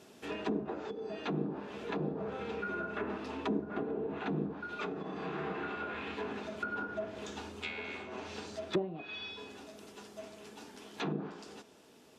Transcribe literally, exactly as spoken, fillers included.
Dang it.